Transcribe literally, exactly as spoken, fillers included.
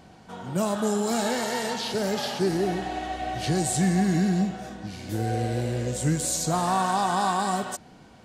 N'amoué chercher Jésus, Jésus ça.